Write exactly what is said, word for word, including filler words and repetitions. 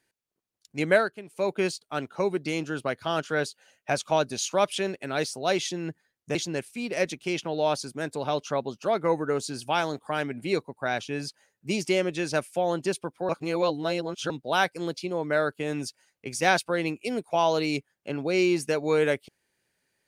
The American focused on COVID dangers, by contrast, has caused disruption and isolation that feed educational losses, mental health troubles, drug overdoses, violent crime, and vehicle crashes. These damages have fallen disproportionately on Black and Latino Americans, exacerbating inequality in ways that would